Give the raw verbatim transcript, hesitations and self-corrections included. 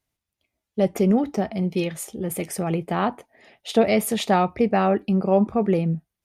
La tenuta enviers la sexualitad sto esser stau pli baul in grond problem.